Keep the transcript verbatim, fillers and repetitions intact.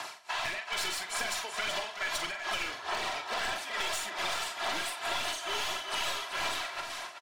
And that was a successful bit of offense with that maneuver.